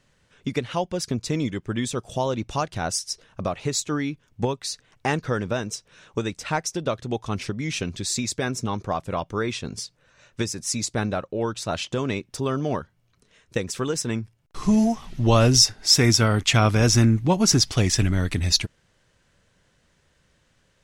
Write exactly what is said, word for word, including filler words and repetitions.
You can help us continue to produce our quality podcasts about history, books, and current events with a tax-deductible contribution to C-SPAN's nonprofit operations. Visit c span dot org slash donate to learn more. Thanks for listening. Who was Cesar Chavez, and what was his place in American history?